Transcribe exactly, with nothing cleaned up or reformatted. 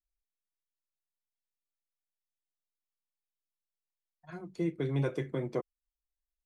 Ah, ok, pues mira, te cuento.